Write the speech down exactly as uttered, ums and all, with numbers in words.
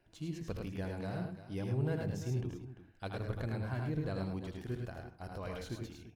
Ci seperti Gangga, Yamuna, dan Sindhu agar berkenan hadir dalam wujud tirta atau air suci.